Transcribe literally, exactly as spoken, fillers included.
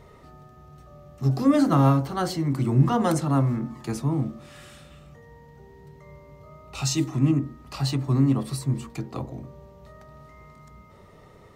그 꿈에서 나타나신 그 용감한 사람께서 다시 보는, 다시 보는 일 없었으면 좋겠다고